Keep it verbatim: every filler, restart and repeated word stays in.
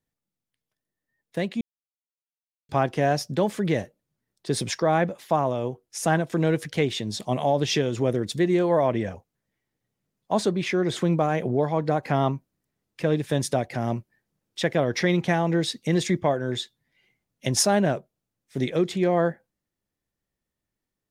Thank you. Podcast. Don't forget to subscribe, follow, sign up for notifications on all the shows, whether it's video or audio. Also, be sure to swing by warhog dot com, kelly defense dot com, check out our training calendars, industry partners, and sign up for the O T R